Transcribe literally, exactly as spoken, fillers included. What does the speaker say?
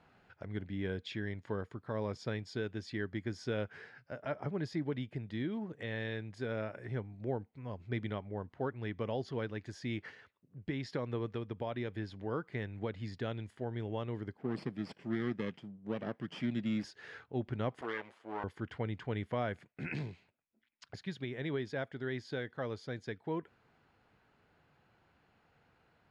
I'm going to be uh, cheering for for Carlos Sainz uh, this year because uh, I, I want to see what he can do, and uh, you know, more well, maybe not more importantly, but also I'd like to see, based on the, the the body of his work and what he's done in Formula One over the course of his career, that what opportunities open up for him for for twenty twenty-five. Excuse me. Anyways, after the race, uh, Carlos Sainz said, "Quote."